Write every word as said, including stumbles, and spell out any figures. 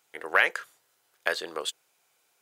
rank, as in most